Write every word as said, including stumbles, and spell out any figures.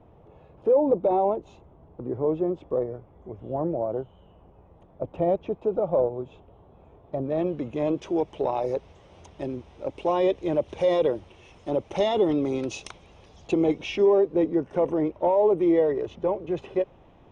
Fill the balance of your hose end sprayer with warm water, attach it to the hose, and then begin to apply it, and apply it in a pattern. And a pattern means to make sure that you're covering all of the areas. Don't just hit